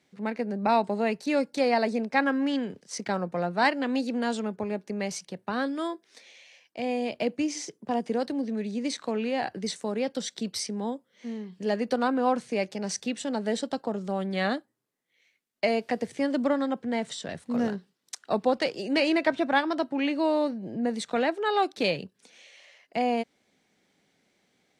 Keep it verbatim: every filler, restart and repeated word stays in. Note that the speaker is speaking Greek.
Μάρκετ δεν πάω από εδώ εκεί, οκ, okay, αλλά γενικά να μην σηκάνω πολλά βάρη, να μην γυμνάζομαι πολύ από τη μέση και πάνω. Ε, επίσης παρατηρώ ότι μου δημιουργεί δυσκολία, δυσφορία το σκύψιμο, mm. δηλαδή το να είμαι όρθια και να σκύψω, να δέσω τα κορδόνια, ε, κατευθείαν δεν μπορώ να αναπνεύσω εύκολα. Ναι. Οπότε είναι, είναι κάποια πράγματα που λίγο με δυσκολεύουν, αλλά οκ. Okay. Ε,